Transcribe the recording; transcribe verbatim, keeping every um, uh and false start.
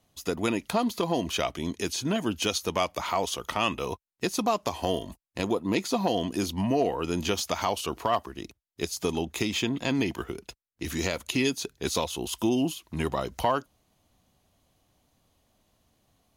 that when it comes to home shopping, it's never just about the house or condo. It's about the home. And what makes a home is more than just the house or property. It's the location and neighborhood. If you have kids, it's also schools, nearby parks,